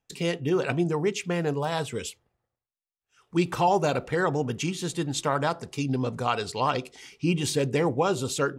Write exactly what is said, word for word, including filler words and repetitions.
can't do it. I mean, the rich man and Lazarus, we call that a parable, but Jesus didn't start out the kingdom of God as like. He just said there was a certain